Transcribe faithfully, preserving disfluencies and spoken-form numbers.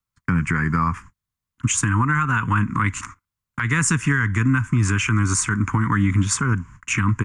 kind of dragged off. Interesting. I wonder how that went. Like, I guess if you're a good enough musician, there's a certain point where you can just sort of jump